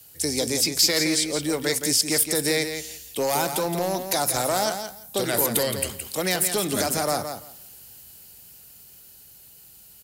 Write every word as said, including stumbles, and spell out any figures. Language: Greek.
Γιατί εσύ ξέρεις ότι ο παίκτης σκέφτεται το άτομο καθαρά, τον εαυτόν του. Τον εαυτόν του καθαρά.